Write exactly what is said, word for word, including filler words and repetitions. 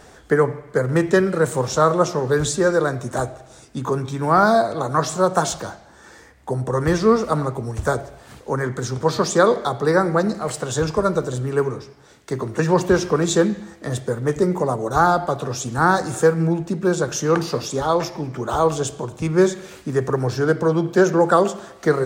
però permeten reforçar la solvència de l'entitat i continuar la nostra tasca, compromesos amb la comunitat, on el pressupost social aplega enguany els tres-cents quaranta-tres mil euros, que, com tots vostès coneixen, ens permeten col·laborar, patrocinar i fer múltiples accions socials, culturals, esportives i de promoció de productes locals que